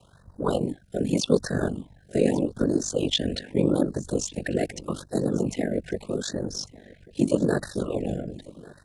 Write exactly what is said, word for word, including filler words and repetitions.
When, on his return, the young police agent remembered this neglect of elementary precautions, he did not feel alarmed.